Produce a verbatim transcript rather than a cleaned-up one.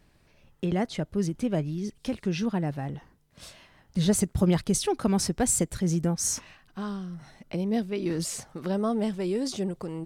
Et là, tu as posé tes valises quelques jours à Laval. Déjà, cette première question, comment se passe cette résidence ? Ah, elle est merveilleuse, vraiment merveilleuse. Je ne connais